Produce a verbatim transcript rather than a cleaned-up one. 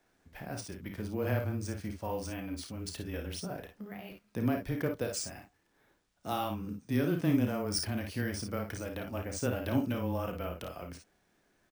past it, because what happens if he falls in and swims to the other side? Right. They might pick up that scent. Um, the other thing that I was kind of curious about, because I don't, like I said, I don't know a lot about dogs.